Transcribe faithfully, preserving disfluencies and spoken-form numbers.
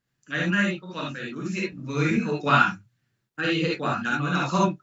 ngày hôm nay có còn phải đối diện với hậu quả hay hệ quả đáng nói nào không?